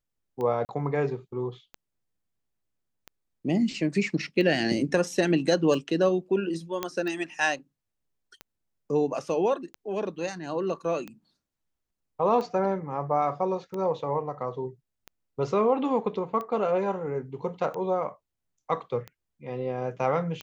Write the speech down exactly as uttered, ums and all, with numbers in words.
واكون مجهز الفلوس. ماشي، مفيش مشكلة. يعني انت بس اعمل جدول كده، وكل اسبوع مثلا اعمل حاجة. هو بقى صور لي برضه، يعني هقول لك رأيي. خلاص تمام، هبقى اخلص كده واصور لك على طول. بس انا برضو كنت بفكر اغير الديكور بتاع الاوضه اكتر، يعني تعبان مش